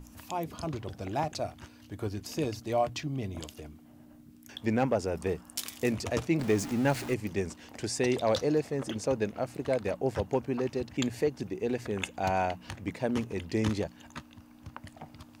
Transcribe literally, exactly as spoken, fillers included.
five hundred of the latter because it says there are too many of them. The numbers are there. And I think there's enough evidence to say our elephants in Southern Africa, they are overpopulated. In fact, the elephants are becoming a danger.